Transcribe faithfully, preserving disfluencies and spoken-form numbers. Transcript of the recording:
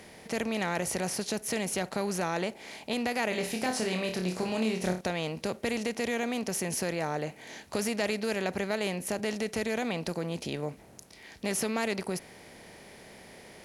determinare se l'associazione sia causale e indagare l'efficacia dei metodi comuni di trattamento per il deterioramento sensoriale, così da ridurre la prevalenza del deterioramento cognitivo. Nel sommario di questo